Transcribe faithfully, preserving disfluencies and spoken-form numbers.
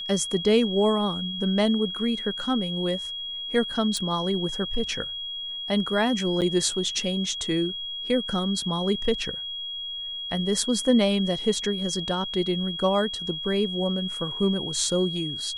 As the day wore on, the men would greet her coming with, "Here comes Molly with her pitcher," and gradually this was changed to, "Here comes Molly Pitcher." And this was the name that history has adopted in regard to the brave woman for whom it was so used.